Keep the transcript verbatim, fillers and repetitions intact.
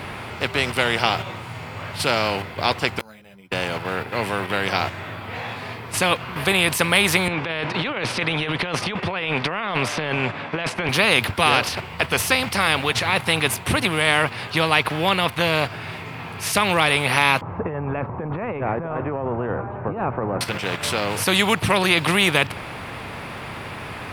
it being very hot. So I'll take the rain any day over over very hot. So, Vinny, it's amazing that you're sitting here because you're playing drums and less than Jake, but yeah. at the same time, which I think is pretty rare, you're like one of the songwriting hats in Less Than Jake. Yeah, so. I, I do all the lyrics for, yeah. for Less Than Jake, so... So you would probably agree that